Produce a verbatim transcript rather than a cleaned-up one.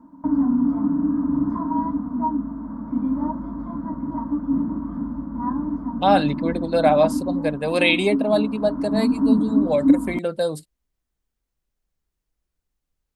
हाँ, liquid cooler आवाज तो कम करता है। वो रेडिएटर वाली की बात कर रहा है कि तो जो वाटर फील्ड होता है उस